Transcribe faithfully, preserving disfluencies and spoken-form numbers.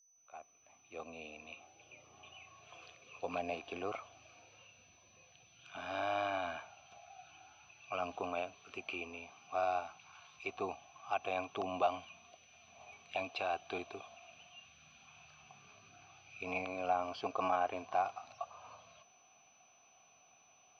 Kat yo ngene. Pemene iki lur. Ah. Melengkung kayak seperti gini. Wah, itu ada yang tumbang. Yang jatuh itu. Ini langsung kemarin tak